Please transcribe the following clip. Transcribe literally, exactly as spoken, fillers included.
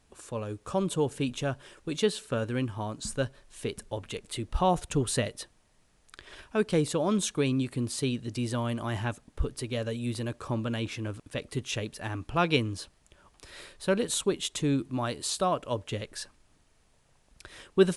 Follow Contour feature, which has further enhanced the Fit Object to Path toolset. Okay, so on screen you can see the design I have put together using a combination of vectored shapes and plugins. So let's switch to my start objects. With the